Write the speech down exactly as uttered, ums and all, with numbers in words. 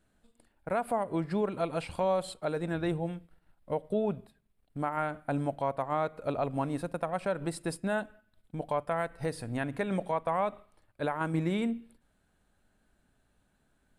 رفع أجور الأشخاص الذين لديهم عقود مع المقاطعات الألمانية ستة عشر باستثناء مقاطعة هيسن، يعني كل المقاطعات العاملين